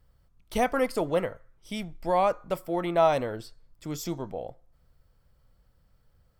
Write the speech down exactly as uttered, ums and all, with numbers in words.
Kaepernick's a winner. He brought the 49ers to a Super Bowl.